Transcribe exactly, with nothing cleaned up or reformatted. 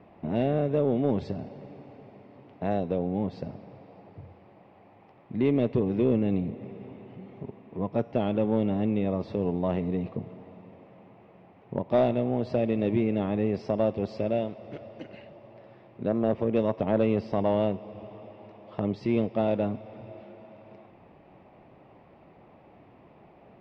هذا وموسى هذا وموسى لم تؤذونني وقد تعلمون أني رسول الله إليكم. وقال موسى لنبينا عليه الصلاة والسلام لما فرضت عليه الصلوات خمسين قال